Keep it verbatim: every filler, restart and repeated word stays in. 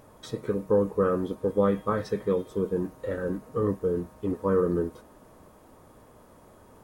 Bicycle programs provide bicycles within an urban environment.